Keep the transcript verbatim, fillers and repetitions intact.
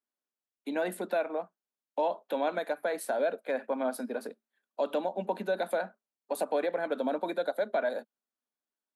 y no disfrutarlo, o tomarme café y saber que después me va a sentir así. O tomo un poquito de café, o sea, podría, por ejemplo, tomar un poquito de café para